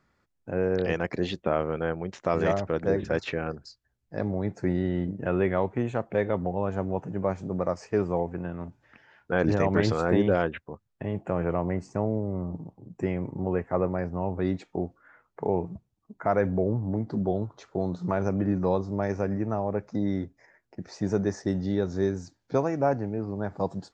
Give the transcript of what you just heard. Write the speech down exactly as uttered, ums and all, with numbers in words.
É inacreditável, né? Muito talento Já para pega. dezessete anos. É muito, e é legal que já pega a bola, já bota debaixo do braço e resolve, né? Não- Né? Ele tem geralmente tem. personalidade, pô. É, então, geralmente tem um. Tem molecada mais nova aí, tipo, pô, o cara é bom, muito bom, tipo, um dos mais habilidosos, mas ali na hora que, que precisa decidir, às vezes, pela idade mesmo, né? Falta de